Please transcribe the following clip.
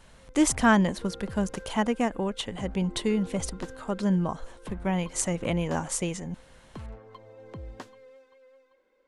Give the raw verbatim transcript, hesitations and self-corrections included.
This kindness was because the Kattegat orchard had been too infested with codlin moth for Granny to save any last season.